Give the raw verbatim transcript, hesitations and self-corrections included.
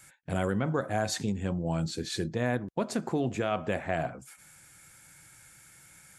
And I remember asking him once, I said, Dad, what's a cool job to have?